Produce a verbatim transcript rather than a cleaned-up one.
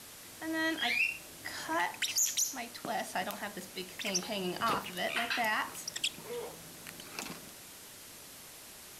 And then I cut my twist. I don't have this big thing hanging off of it like that.